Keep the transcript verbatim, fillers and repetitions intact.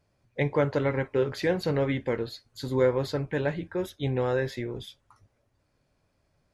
En cuanto a la reproducción son ovíparos, sus huevos son pelágicos y no adhesivos.